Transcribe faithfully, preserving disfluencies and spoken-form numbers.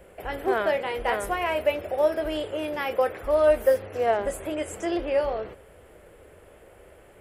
Unhook karna, and that's why I went all the way in. I got hurt. The, yeah. This thing is still here.